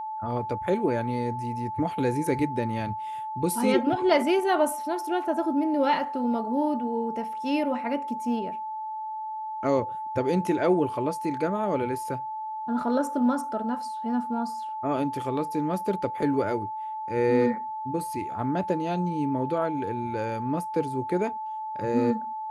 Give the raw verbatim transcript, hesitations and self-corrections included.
اه طب حلو يعني، دي دي طموح لذيذة جدا يعني. هي بصي، طموح لذيذة، بس في نفس الوقت هتاخد مني وقت ومجهود وتفكير وحاجات كتير. اه طب انت الاول خلصتي الجامعة ولا لسه؟ انا خلصت الماستر نفسه هنا في مصر. اه انت خلصتي الماستر، طب حلو قوي. آه امم. بصي عامة يعني موضوع ال- ال- الماسترز وكده، آه امم.